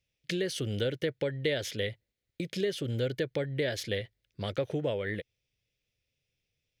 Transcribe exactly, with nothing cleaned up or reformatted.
इतले सुंदर ते पड्डे आसले, इतले सुंदर ते पड्डे आसले, म्हाका खूब आवडले.